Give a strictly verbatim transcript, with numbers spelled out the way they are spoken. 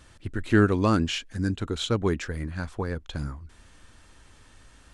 He procured a lunch and then took a subway train halfway uptown.